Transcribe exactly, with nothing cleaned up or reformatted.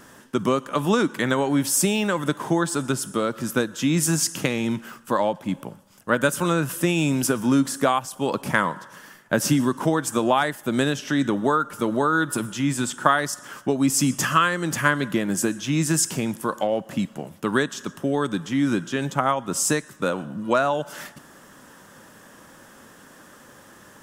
the book of Luke. And what we've seen over the course of this book is that Jesus came for all people, right? That's one of the themes of Luke's gospel account. As he records the life, the ministry, the work, the words of Jesus Christ, what we see time and time again is that Jesus came for all people, the rich, the poor, the Jew, the Gentile, the sick, the well.